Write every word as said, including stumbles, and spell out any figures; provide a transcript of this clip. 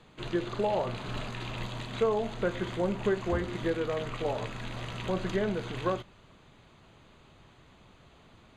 gets clogged. So that's just one quick way to get it unclogged. Once again, this is Russ.